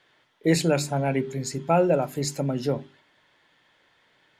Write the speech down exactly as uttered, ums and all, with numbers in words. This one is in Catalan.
És l'escenari principal de la Festa Major.